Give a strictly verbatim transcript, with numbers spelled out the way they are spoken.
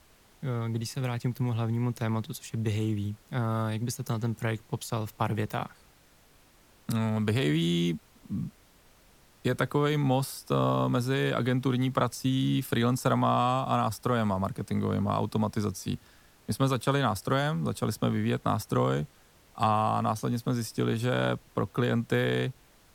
Když se vrátím k tomu hlavnímu tématu, což je Behavy, jak byste ten, ten projekt popsal v pár větách? No, Behavy je takovej most mezi agenturní prací, freelancerama a nástrojema marketingovýma, automatizací. My jsme začali nástrojem, začali jsme vyvíjet nástroj a následně jsme zjistili, že pro klienty